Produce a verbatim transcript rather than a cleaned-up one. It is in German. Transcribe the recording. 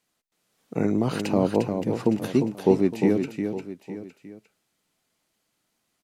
Ein Machthaber, der vom Krieg profitiert.